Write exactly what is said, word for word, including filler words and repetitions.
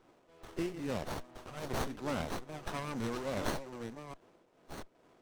Yes, privacy glass, calm your ass,